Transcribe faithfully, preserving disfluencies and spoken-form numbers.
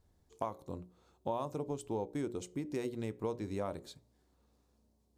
Άκτον, ο άνθρωπος του οποίου το σπίτι έγινε η πρώτη διάρρηξη.